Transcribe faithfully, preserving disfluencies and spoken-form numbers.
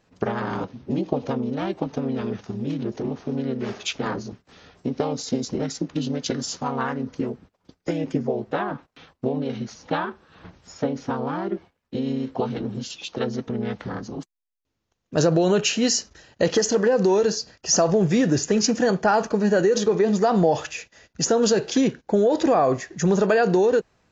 para me contaminar e contaminar minha família. Eu tenho uma família dentro de casa. Então, assim, se não é simplesmente eles falarem que eu tenho que voltar, vou me arriscar sem salário e correndo risco de trazer para minha casa. Mas a boa notícia é que as trabalhadoras que salvam vidas têm se enfrentado com verdadeiros governos da morte. Estamos aqui com outro áudio de uma trabalhadora